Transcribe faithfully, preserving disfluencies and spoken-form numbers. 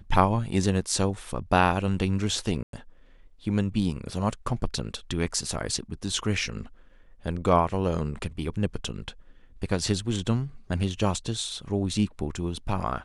Power is in itself a bad and dangerous thing. Human beings are not competent to exercise it with discretion, and God alone can be omnipotent, because his wisdom and his justice are always equal to his power.